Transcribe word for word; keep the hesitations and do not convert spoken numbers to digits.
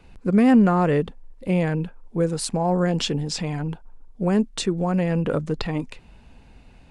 The man nodded and, with a small wrench in his hand, went to one end of the tank.